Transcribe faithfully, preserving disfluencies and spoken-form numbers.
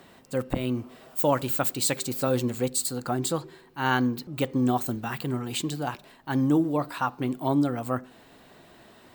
They're paying forty, fifty, sixty thousand of rates to the council and getting nothing back in relation to that, and no work happening on the river.